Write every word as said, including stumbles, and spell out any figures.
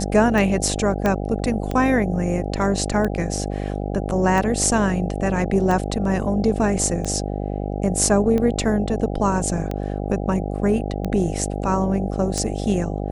gun I had struck up looked inquiringly at Tars Tarkas, but the latter signed that I be left to my own devices, and so we returned to the plaza, with my great beast following close at heel,